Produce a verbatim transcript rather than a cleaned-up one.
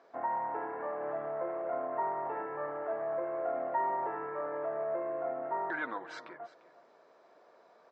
Калиновский.